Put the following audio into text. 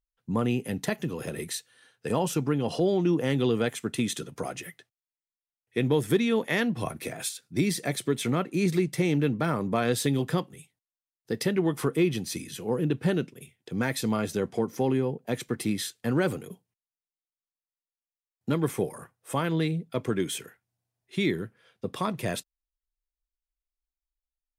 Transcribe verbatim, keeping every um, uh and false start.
money, and technical headaches, they also bring a whole new angle of expertise to the project. In both video and podcasts, these experts are not easily tamed and bound by a single company. They tend to work for agencies or independently to maximize their portfolio, expertise, and revenue. Number four, finally, a producer. Here, the podcast